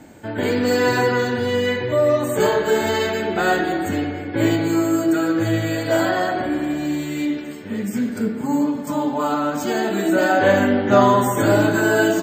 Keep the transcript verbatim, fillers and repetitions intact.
Et l'avenir pour sauver l'humanité et nous donner la vie. Exulte pour ton roi Jérusalem dans ce